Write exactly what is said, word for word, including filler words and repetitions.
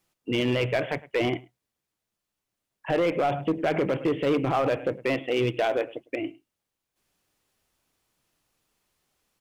निर्णय कर सकते हैं, हर एक वास्तविकता के प्रति सही भाव रख सकते हैं, सही विचार रख सकते हैं।